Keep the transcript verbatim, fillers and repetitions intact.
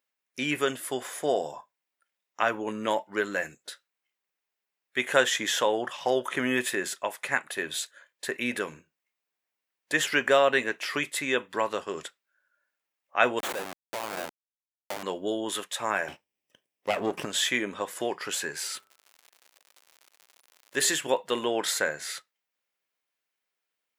even for four, I will not relent. Because she sold whole communities of captives to Edom, disregarding a treaty of brotherhood, I will send fire on the walls of Tyre that will consume her fortresses. This is what the Lord says.